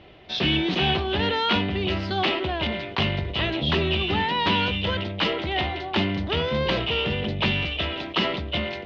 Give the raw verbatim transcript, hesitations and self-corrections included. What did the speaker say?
She's a little piece of lemon, and she's well put together. Mm-hmm.